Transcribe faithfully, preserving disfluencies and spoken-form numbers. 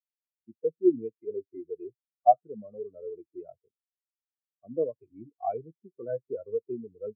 இத்தகைய முயற்சிகளை செய்வது ஆத்திரமான ஒரு நடவடிக்கையாகும். அந்த வகையில் ஆயிரத்தி தொள்ளாயிரத்தி அறுபத்தி ஐந்து முதல்